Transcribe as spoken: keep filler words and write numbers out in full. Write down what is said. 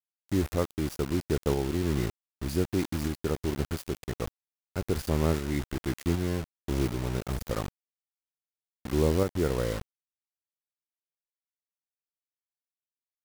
и факты и события того времени взяты из литературных источников, а персонажи и их приключения выдуманы автором. Глава первая.